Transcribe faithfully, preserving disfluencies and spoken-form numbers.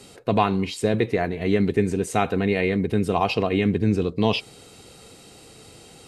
طبعا مش ثابت، يعني ايام بتنزل الساعه تمانية، ايام بتنزل عشرة، ايام بتنزل اتناشر.